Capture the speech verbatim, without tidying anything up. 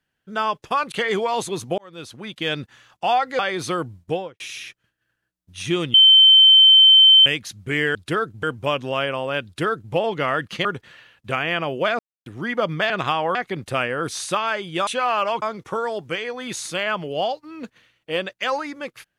Now, Punke, who else was born this weekend? Anheuser-Busch Junior makes beer. Dirk Beer, Bud Light, all that. Dirk Bogarde, Cameron, Diana West, Reba Manhauer, McIntyre, Cy Young, Sean Oakong, Pearl Bailey, Sam Walton, and Ellie McPherson.